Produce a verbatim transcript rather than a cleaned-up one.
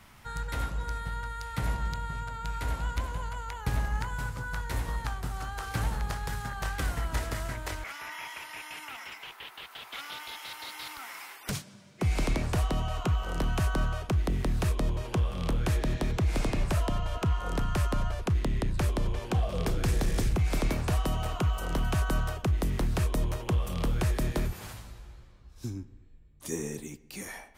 तेरी क्या